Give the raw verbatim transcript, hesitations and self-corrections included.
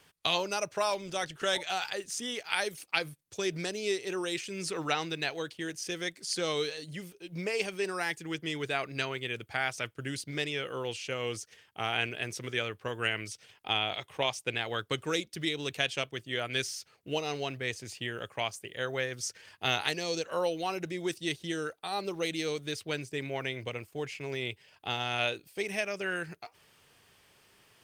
Oh, not a problem, Doctor Craig. Uh, I see. I've I've played many iterations around the network here at Civic, so you may have interacted with me without knowing it in the past. I've produced many of Earl's shows uh, and and some of the other programs uh, across the network. But great to be able to catch up with you on this one-on-one basis here across the airwaves. Uh, I know that Earl wanted to be with you here on the radio this Wednesday morning, but unfortunately, uh, fate had other.